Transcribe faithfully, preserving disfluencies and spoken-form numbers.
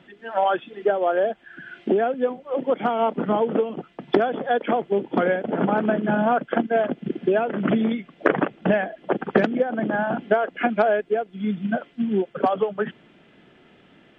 ဒီနေ့မှာရှိနေကြပါတယ်တရားရုံးဥက္ကဋ္ဌကပထမဆုံး Judge Edhoff ကိုခေါ်တဲ့မြန်မာနိုင်ငံကခန့်တဲ့တရားသူကြီးနဲ့ဂမ်ဘီယာနိုင်ငံကခန့်ထားတဲ့တရားသူကြီးနဲ့ဦးကိုပထမဆုံး